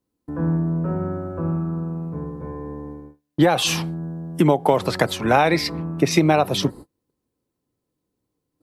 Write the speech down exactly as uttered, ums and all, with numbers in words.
Γεια σου, είμαι ο Κώστας Κατσουλάρης και σήμερα θα σου